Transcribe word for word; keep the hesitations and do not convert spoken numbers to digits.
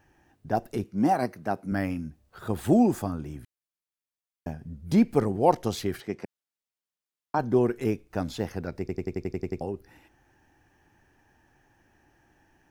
dat ik merk dat mijn gevoel van liefde diepere wortels heeft gekregen, waardoor ik kan zeggen dat ik